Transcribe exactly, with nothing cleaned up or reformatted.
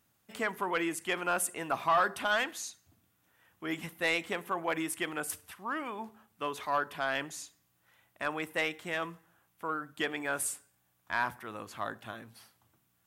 thank him for what he has given us in the hard times. We thank him for what he's given us through those hard times. And we thank him for giving us after those hard times.